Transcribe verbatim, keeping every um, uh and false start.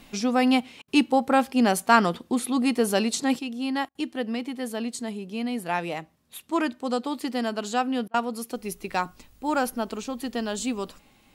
жување и поправки на станот, услугите за лична хигиена и предметите за лична хигиена и здравје. Според податоците на Државниот завод за статистика, пораст на трошоците на живот